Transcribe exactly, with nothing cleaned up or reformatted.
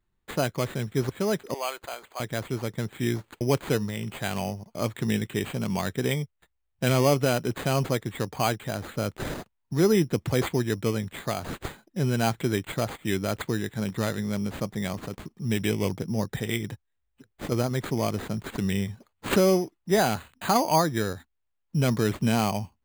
that question, because I feel like a lot of times podcasters are confused what's their main channel of communication and marketing. And I love that it sounds like it's your podcast that's really the place where you're building trust. And then after they trust you, that's where you're kind of driving them to something else that's maybe a little bit more paid. So that makes a lot of sense to me. So, yeah, how are your numbers now